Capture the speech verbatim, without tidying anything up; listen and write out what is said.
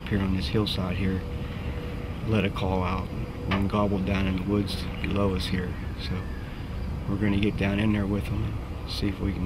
Here on this hillside here, let a call out. One gobbled down in the woods below us here. So we're going to get down in there with them and see if we can